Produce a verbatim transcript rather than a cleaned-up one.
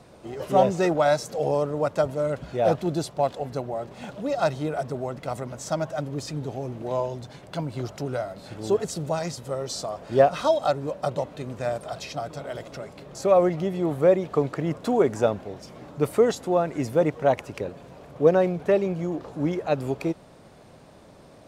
from yes. the West or whatever yeah. uh, to this part of the world. We are here at the World Government Summit and we're seeing the whole world come here to learn. True. So it's vice versa. Yeah. How are you adopting that at Schneider Electric? So I will give you very concrete two examples. The first one is very practical. When I'm telling you we advocate